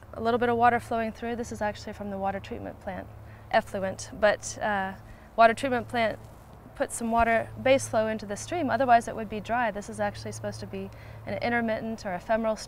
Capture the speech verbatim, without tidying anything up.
A little bit of water flowing through. This is actually from the water treatment plant, effluent, but uh, water treatment plant put some water base flow into the stream, otherwise it would be dry. This is actually supposed to be an intermittent or ephemeral stream.